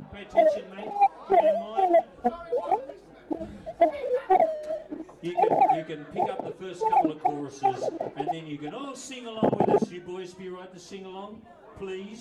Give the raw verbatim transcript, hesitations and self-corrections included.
Pay attention, mate. You can, you can pick up the first couple of choruses and then you can all sing along with us. You boys be right to sing along, please.